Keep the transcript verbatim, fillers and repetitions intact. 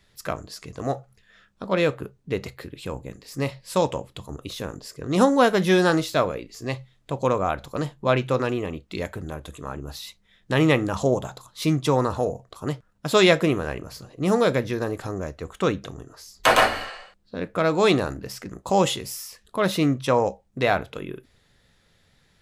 使うんですけれども、これよく出てくる表現ですね。sort of とかも一緒なんですけど、日本語訳は柔軟にした方がいいですね。ところがあるとかね、割と何々っていう訳になるときもありますし、何々な方だとか、慎重な方とかね、そういう訳にもなりますので、日本語訳は柔軟に考えておくといいと思います。それからごいなんですけども、cautious。これは慎重であるという